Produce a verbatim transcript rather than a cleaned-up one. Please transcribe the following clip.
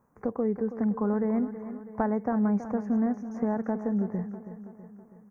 Gustuko dituzten koloreen paleta maiztasunez zeharkatzen dute.